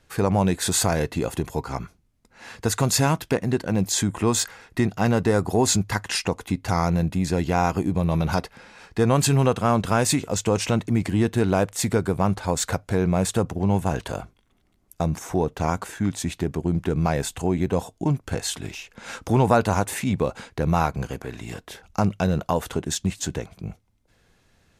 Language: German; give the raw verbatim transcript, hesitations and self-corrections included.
Philharmonic Society auf dem Programm. Das Konzert beendet einen Zyklus, den einer der großen Taktstock-Titanen dieser Jahre übernommen hat, der neunzehnhundertdreiunddreißig aus Deutschland emigrierte Leipziger Gewandhauskapellmeister Bruno Walter. Am Vortag fühlt sich der berühmte Maestro jedoch unpässlich. Bruno Walter hat Fieber, der Magen rebelliert. An einen Auftritt ist nicht zu denken.